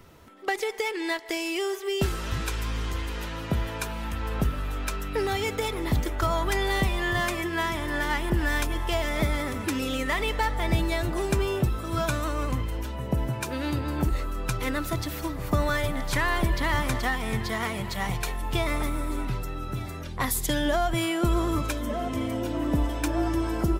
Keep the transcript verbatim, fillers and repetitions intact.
But you didn't have to use me. No, you didn't have to go and lie and lie and lie and lie and lie again. Nilidhani papa ni nyangumi. Mm. And I'm such a fool for wanting to try and try and try and try and try again. I still love you.